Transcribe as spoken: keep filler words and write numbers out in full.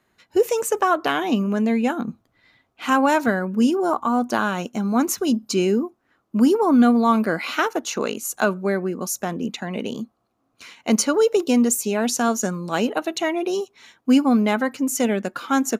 Who thinks about dying when they're young? However, we will all die, and once we do, we will no longer have a choice of where we will spend eternity. Until we begin to see ourselves in light of eternity, we will never consider the consequences